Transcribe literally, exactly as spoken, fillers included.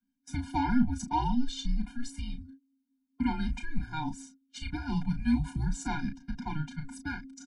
So far it was all she had foreseen. But on entering the house, she beheld what no foresight had taught her to expect.